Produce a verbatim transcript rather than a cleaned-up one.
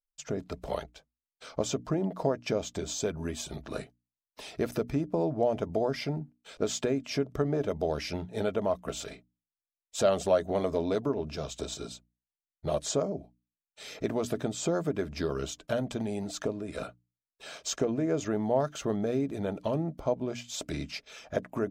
Straight to the point. A Supreme Court justice said recently, "If the people want abortion, the state should permit abortion in a democracy." Sounds like one of the liberal justices. Not so. It was the conservative jurist Antonin Scalia. Scalia's remarks were made in an unpublished speech at Gregorian